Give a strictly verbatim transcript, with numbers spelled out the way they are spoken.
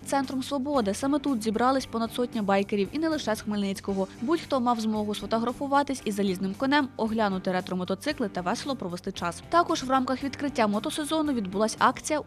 Центром «Свобода». Саме тут зібрались понад сотня байкерів і не лише з Хмельницького. Будь-хто мав змогу сфотографуватись із залізним конем, оглянути ретро-мотоцикли та весело провести час. Також в рамках відкриття мотосезону відбулась акція